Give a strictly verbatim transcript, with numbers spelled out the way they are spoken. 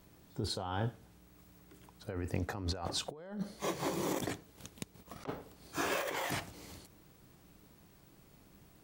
the side. So everything comes out square.